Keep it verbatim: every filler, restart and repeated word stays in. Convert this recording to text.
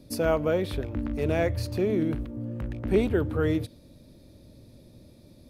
salvation. In Acts two, Peter preached